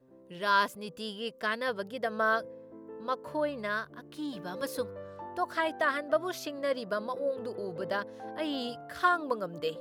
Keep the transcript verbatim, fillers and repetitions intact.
ꯔꯥꯖꯅꯤꯇꯤꯒꯤ ꯀꯥꯟꯅꯕꯒꯤꯗꯃꯛ ꯃꯈꯣꯏꯅ ꯑꯀꯤꯕ ꯑꯃꯁꯨꯡ ꯇꯣꯈꯥꯏ ꯇꯥꯍꯟꯕꯕꯨ ꯁꯤꯡꯅꯔꯤꯕ ꯃꯑꯣꯡꯗꯨ ꯎꯕꯗ ꯑꯩ ꯈꯥꯡꯕ ꯉꯝꯗꯦ꯫